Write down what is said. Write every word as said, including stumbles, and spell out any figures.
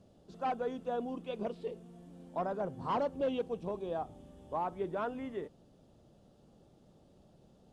इसका गई तैमूर के घर से। और अगर भारत में ये कुछ हो गया तो आप ये जान लीजिए